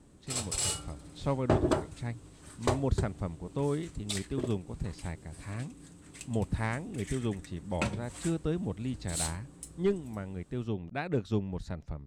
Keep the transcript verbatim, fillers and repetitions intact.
trên một sản phẩm so với đối thủ cạnh tranh. Mà một sản phẩm của tôi ý, thì người tiêu dùng có thể xài cả tháng. Một tháng người tiêu dùng chỉ bỏ ra chưa tới một ly trà đá, nhưng mà người tiêu dùng đã được dùng một sản phẩm